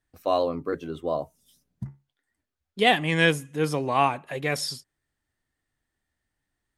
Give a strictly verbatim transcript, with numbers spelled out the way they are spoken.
following Bridget as well. Yeah, I mean, there's there's a lot. I guess